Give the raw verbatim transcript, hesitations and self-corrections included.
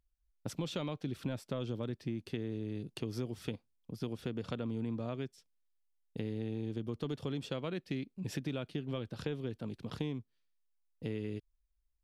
אז כמו שאמרתי לפני הסטאז' עבדתי כ... כעוזר רופא, עוזר רופא באחד המיונים בארץ, ובאותו בית חולים שעבדתי, ניסיתי להכיר כבר את החבר'ה, את המתמחים,